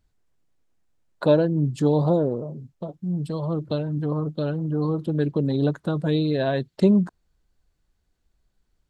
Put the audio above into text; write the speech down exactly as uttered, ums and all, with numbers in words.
करण जौहर। करण जौहर करण जौहर करण जौहर तो मेरे को नहीं लगता भाई। I think